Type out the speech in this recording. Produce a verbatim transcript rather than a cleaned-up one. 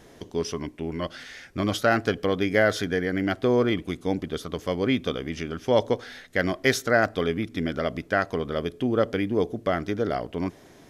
corso notturno. Nonostante il prodigarsi dei rianimatori, il cui compito è stato favorito dai vigili del fuoco, che hanno estratto le vittime dall'abitacolo della vettura, per i due occupanti dell'auto non